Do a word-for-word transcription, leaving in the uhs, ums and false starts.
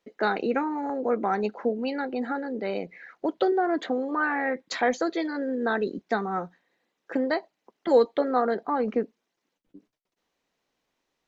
그러니까 이런 걸 많이 고민하긴 하는데 어떤 날은 정말 잘 써지는 날이 있잖아. 근데 또 어떤 날은 아, 이게